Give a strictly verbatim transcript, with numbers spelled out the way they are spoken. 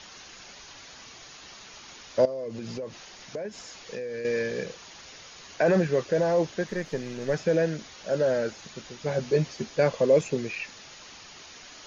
اه بالظبط. بس آه انا مش بقتنع أوي بفكره ان مثلا انا كنت مصاحب بنت سبتها خلاص ومش